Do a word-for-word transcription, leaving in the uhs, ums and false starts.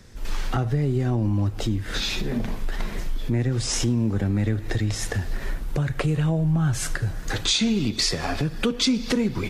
Avea ea un motiv. Ce? Mereu singură, mereu tristă. Parcă era o mască. Dar ce-i lipsea? Avea tot ce-i trebuie.